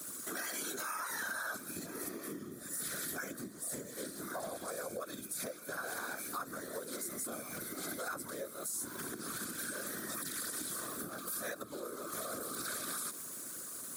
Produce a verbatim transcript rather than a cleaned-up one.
Oh man, what did you take that at? I'm very witness and so that's me in this. And the blue.